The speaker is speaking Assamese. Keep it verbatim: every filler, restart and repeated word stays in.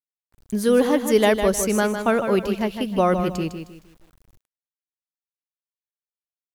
যোৰহাট জিলাৰ পশ্চিমাংশৰ ঐতিহাসিক বৰভেটিত